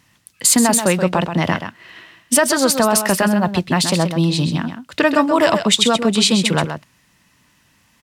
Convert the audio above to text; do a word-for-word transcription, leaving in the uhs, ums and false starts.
syna swojego partnera, za co została skazana na piętnaście lat więzienia, którego mury opuściła po dziesięciu latach.